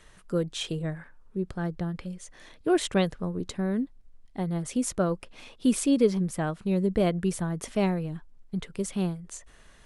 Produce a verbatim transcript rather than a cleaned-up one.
"Good cheer," replied Dantès. "Your strength will return." And as he spoke, he seated himself near the bed beside Faria, and took his hands.